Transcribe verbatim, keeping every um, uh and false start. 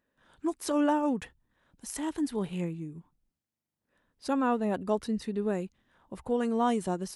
"Not so loud! The servants will hear you." Somehow they had got into the way of calling Liza the